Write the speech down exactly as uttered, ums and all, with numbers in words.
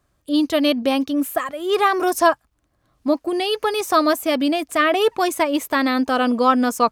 Internet banking साह्रै राम्रो छ। म कुनै पनि समस्याबिनै चाँडै पैसा स्थानान्तरण गर्न सक्छु।